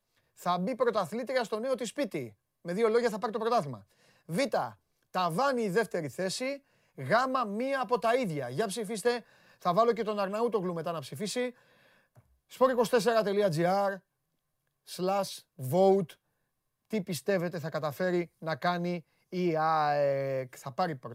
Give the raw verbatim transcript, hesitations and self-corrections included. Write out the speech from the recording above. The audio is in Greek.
θα μπει πρωταθλήτρια στο νέο της σπίτι. Με δύο λόγια θα πάρει το πρωτάθλημα. Β. Ταβάνι η δεύτερη θέση. Γ. Μία από τα ίδια. Για ψηφίστε. Θα βάλω και τον Αρναούτογλου μετά να ψηφίσει. σπορ είκοσι τέσσερα τελεία τζι άρ slash vote. Τι πιστεύετε θα καταφέρει να κάνει η ΑΕΚ? Θα πάρει